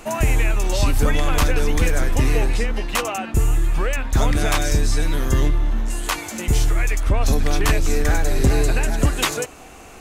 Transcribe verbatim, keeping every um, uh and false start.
She feel my mind the way I did. I'm the highest in the room. Hope I make it out of here.